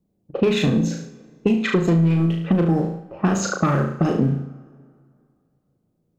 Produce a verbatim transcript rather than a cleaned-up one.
Locations, each with a named pinnable taskbar button.